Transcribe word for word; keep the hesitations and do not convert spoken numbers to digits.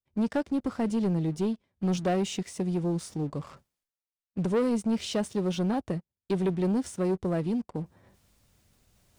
никак не походили на людей, нуждающихся в его услугах. Двое из них счастливо женаты и влюблены в свою половинку,